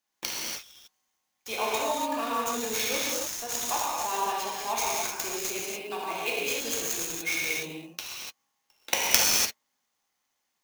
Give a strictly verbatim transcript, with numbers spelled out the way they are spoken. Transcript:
Die Autoren kamen zu dem Schluss, dass trotz zahlreicher Forschungsaktivitäten noch erhebliche Wissenslücken bestehen.